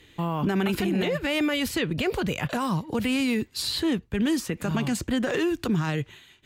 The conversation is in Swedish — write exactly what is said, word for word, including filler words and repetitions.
Ja. När man inte hinner. Nu är man ju sugen på det. Ja, och det är ju supermysigt att ja. man kan sprida ut de här